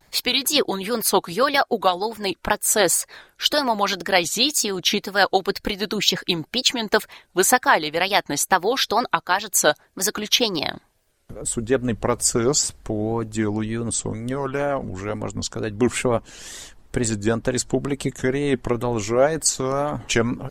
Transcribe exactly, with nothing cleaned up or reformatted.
Впереди у Ньюн Сок Йоля уголовный процесс. Что ему может грозить, и, учитывая опыт предыдущих импичментов, высока ли вероятность того, что он окажется в заключении? Судебный процесс по делу Юн Сок Йоля, уже, можно сказать, бывшего президента Республики Корея, продолжается. Чем